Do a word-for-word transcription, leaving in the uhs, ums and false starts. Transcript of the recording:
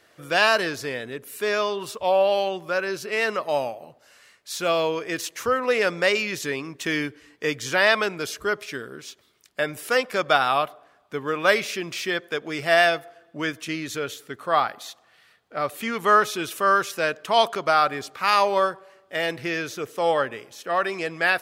that is in. It fills all that is in all. So it's truly amazing to examine the Scriptures and think about the relationship that we have with Jesus the Christ. A few verses first that talk about his power and his authority. Starting in Matthew